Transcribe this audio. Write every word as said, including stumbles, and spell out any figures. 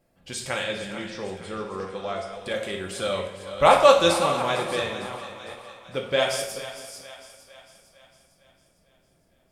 just kind of as a neutral observer of the last decade or so. But I thought this one might have been the best